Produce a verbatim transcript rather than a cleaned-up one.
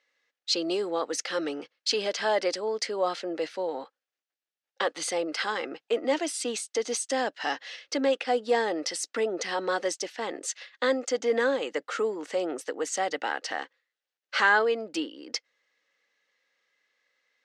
She knew what was coming. She had heard it all too often before. At the same time, it never ceased to disturb her, to make her yearn to spring to her mother's defence and to deny the cruel things that were said about her. How indeed?